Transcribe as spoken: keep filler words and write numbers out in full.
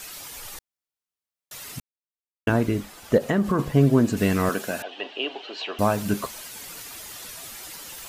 United, the emperor penguins of Antarctica have been able to survive the